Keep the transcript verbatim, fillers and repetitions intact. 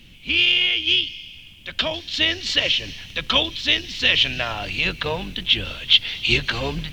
Hear ye! The court's in session. The court's in session now. Here come the judge. Here come the